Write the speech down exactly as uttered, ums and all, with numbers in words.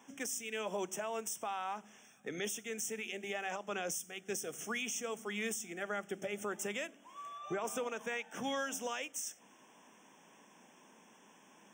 Casino, Hotel and Spa in Michigan City, Indiana, helping us make this a free show for you so you never have to pay for a ticket. We also want to thank Coors Light